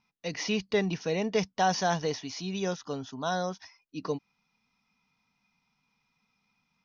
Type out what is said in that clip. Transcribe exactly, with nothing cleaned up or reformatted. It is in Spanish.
Existen diferentes tasas de suicidios consumados y con